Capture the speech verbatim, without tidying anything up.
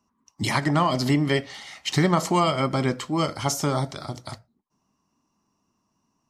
Ja, genau. Also wem wir, stell dir mal vor, äh, bei der Tour hast du, hat, hat, hat